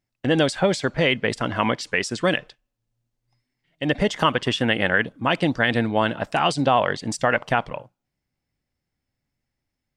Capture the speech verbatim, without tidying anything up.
And then those hosts are paid based on how much space is rented. In the pitch competition they entered, Mike and Brandon won one thousand dollars in startup capital.